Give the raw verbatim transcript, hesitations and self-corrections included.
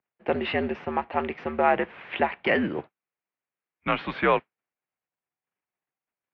Utan det kändes som att han liksom började flacka ur. När social